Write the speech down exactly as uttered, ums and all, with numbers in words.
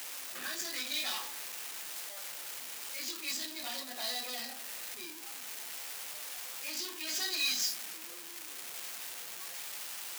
ध्यान से देखिएगा, एजुकेशन के बारे में बताया गया है कि एजुकेशन इज